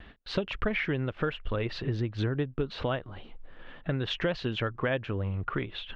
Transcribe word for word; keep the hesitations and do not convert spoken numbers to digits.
Such pressure in the first place is exerted but slightly, and the stresses are gradually increased.